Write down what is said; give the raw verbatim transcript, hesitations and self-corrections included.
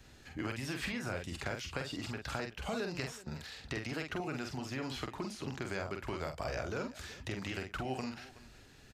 Über diese Vielseitigkeit spreche ich mit drei tollen Gästen, der Direktorin des Museums für Kunst und Gewerbe Tulga Bayerle, dem Direktoren